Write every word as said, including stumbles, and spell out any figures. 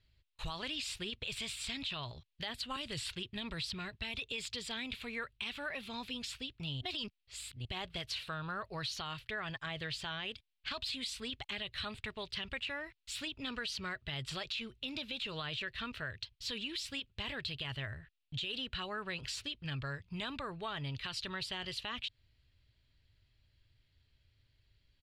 Quality sleep is essential. That's why the Sleep Number Smart Bed is designed for your ever-evolving sleep needs. Sleep bed that's firmer or softer on either side helps you sleep at a comfortable temperature. Sleep Number Smart Beds let you individualize your comfort, so you sleep better together. J D Power ranks Sleep Number number one in customer satisfaction.